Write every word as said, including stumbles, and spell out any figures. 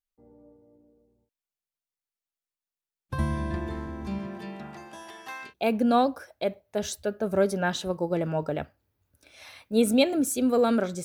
Эгног– это что-то вроде нашего Гоголя-Моголя. Неизменным символом Рождества